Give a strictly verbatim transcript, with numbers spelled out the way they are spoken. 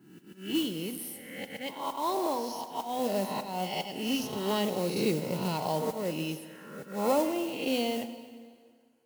needs that almost all of us have at least one or two, if not all four of these, growing in